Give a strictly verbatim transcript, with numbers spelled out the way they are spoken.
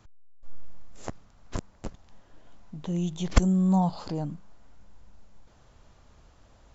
да иди ты нахрен